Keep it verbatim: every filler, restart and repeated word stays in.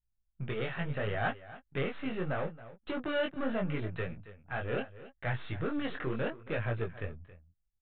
बे हानजाया बे सिजनाव जोबोद मोजां गेलेदों आरो गासिबो मेचखौनो देरहाजोबदों।